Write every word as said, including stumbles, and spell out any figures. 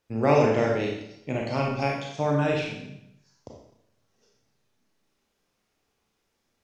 roller derby in a compact formation.